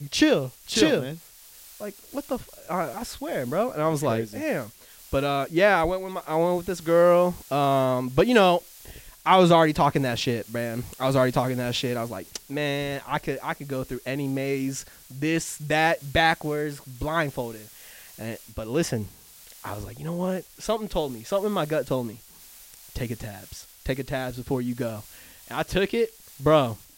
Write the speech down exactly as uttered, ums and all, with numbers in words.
chill, chill, chill, man. Like, what the? F- I, I swear, bro. And I was Crazy. like, damn. But uh, yeah, I went with my, I went with this girl. Um, but you know, I was already talking that shit, man. I was already talking that shit. I was like, man, I could I could go through any maze, this, that, backwards, blindfolded. And but listen, I was like, you know what? Something told me. Something in my gut told me. Take a tabs. Take a tabs before you go. And I took it, bro.